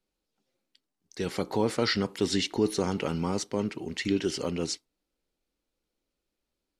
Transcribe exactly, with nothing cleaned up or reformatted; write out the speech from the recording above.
Der Verkäufer schnappte sich kurzerhand ein Maßband und hielt es an das